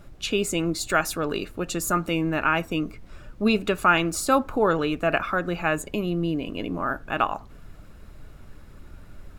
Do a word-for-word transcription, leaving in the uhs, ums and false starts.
chasing stress relief, which is something that I think we've defined so poorly that it hardly has any meaning anymore at all.